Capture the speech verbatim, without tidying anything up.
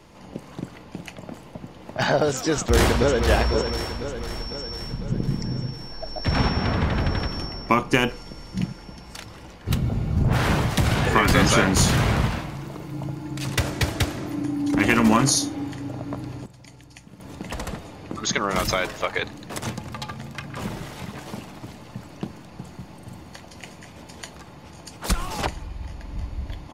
I was just reading about a jackal. Buck dead. Front entrance. I hit him once. I'm just gonna run outside. Fuck it.